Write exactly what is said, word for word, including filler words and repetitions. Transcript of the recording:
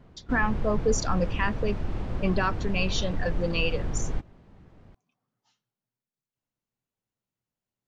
Crown focused on the Catholic indoctrination of the natives.